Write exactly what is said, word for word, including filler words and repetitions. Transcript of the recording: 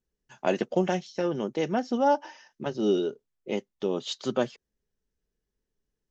あれで混乱しちゃうので、まずは、まず、えっと、出馬